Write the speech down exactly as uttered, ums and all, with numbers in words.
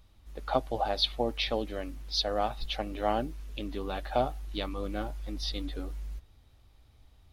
The couple has four children: Sarath Chandran, Indulekha, Yamuna and Sindhu.